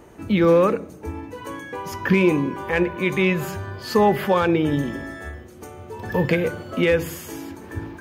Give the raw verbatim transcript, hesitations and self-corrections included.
your screen and it is so funny. Okay, yes.